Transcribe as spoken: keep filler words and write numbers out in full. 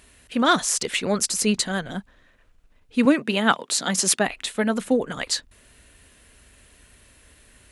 He must, if she wants to see Turner. He won't be out, I suspect, for another fortnight.